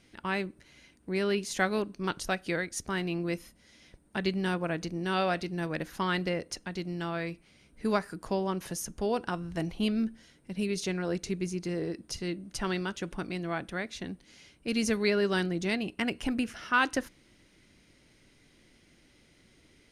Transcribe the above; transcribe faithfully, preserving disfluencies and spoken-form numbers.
I really struggled, much like you're explaining, with I didn't know what I didn't know. I didn't know where to find it. I didn't know who I could call on for support other than him. And he was generally too busy to, to tell me much or point me in the right direction. It is a really lonely journey, and it can be hard to